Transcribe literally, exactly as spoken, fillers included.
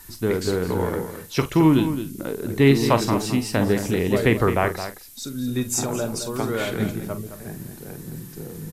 de, de, de, surtout euh, dès soixante-six avec les, les paperbacks. L'édition Lancer avec les fameux